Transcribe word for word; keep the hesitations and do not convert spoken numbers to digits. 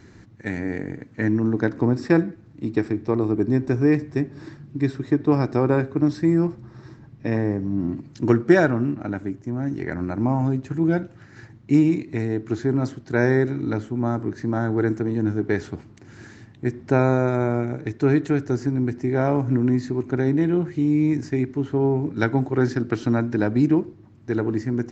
eh, en un local comercial y que afectó a los dependientes de este, y que sujetos hasta ahora desconocidos eh, golpearon a las víctimas, llegaron armados a dicho lugar y eh, procedieron a sustraer la suma aproximada de cuarenta millones de pesos. Esta, estos hechos están siendo investigados en un inicio por Carabineros y se dispuso la concurrencia del personal de la Biro, de la Policía Investigadora,